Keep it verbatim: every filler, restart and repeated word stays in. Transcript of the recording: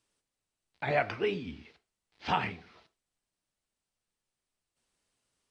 I agree. Fine.